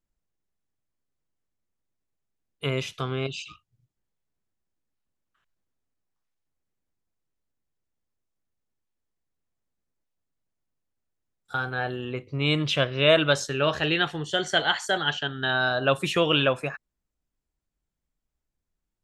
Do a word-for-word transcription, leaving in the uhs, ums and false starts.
قشطة ماشي. انا الاتنين شغال، بس اللي هو خلينا في مسلسل احسن عشان آه، لو في شغل، لو في